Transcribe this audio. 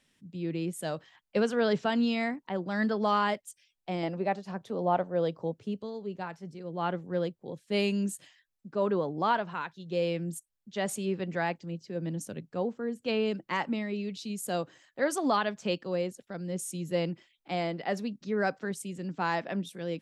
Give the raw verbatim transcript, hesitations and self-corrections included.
beauty. So it was a really fun year. I learned a lot, and we got to talk to a lot of really cool people. We got to do a lot of really cool things, go to a lot of hockey games. Jesse even dragged me to a Minnesota Gophers game at Mariucci. So there's a lot of takeaways from this season. And as we gear up for season five, I'm just really